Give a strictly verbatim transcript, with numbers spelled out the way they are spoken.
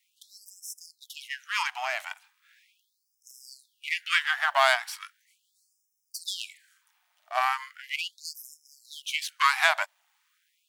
You really believe it? You didn't believe you're here by accident. Um, just by habit.